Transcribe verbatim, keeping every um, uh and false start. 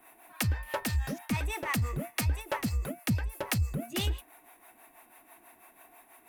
Ajay बाबू, Ajay बाबू, Ajay बाबू जी।